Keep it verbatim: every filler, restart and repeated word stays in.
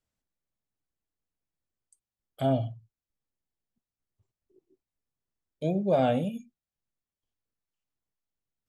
Ah, uai.